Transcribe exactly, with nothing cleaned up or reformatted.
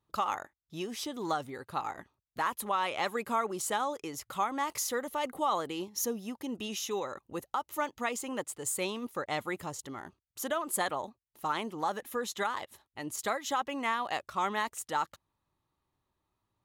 Car, you should love your car. That's why every car we sell is CarMax certified quality, so you can be sure with upfront pricing that's the same for every customer. So don't settle. Find love at first drive and start shopping now at CarMax dot com.